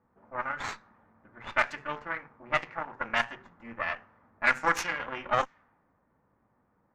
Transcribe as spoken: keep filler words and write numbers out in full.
corners, the perspective filtering, we had to come up with a method to do that. And unfortunately, all